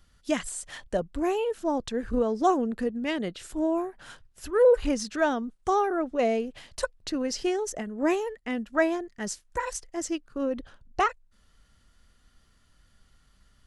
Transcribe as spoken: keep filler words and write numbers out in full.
Yes, the brave Walter, who alone could manage four, threw his drum far away, took to his heels, and ran and ran as fast as he could back